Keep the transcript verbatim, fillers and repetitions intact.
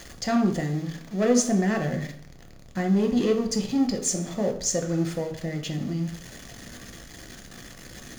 Tell me then, what is the matter? I may be able to hint at some hope, said Wingfold very gently.